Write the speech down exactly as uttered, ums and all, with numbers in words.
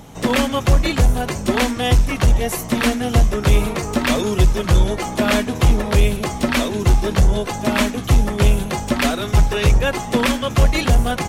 Toma body lahat to मैं तुझे guest न लदुने और दुनो काडू क्यों और दुनो काडू क्यों करमट एक toma body lahat